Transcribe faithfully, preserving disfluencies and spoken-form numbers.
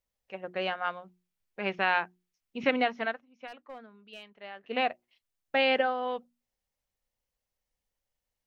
que es lo que llamamos, pues esa inseminación artificial con un vientre de alquiler. Pero